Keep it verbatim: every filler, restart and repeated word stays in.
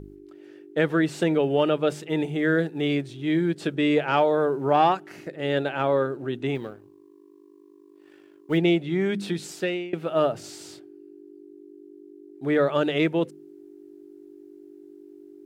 Every single one of us in here needs you to be our rock and our redeemer. We need you to save us. We are unable to